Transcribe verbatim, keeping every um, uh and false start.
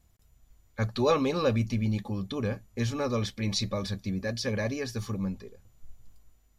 Actualment la vitivinicultura és una de les principals activitats agràries de Formentera.